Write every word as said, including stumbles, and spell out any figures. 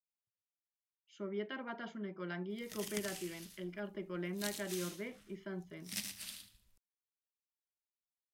Sobietar Batasuneko Langile Kooperatiben Elkarteko lehendakariorde izan zen.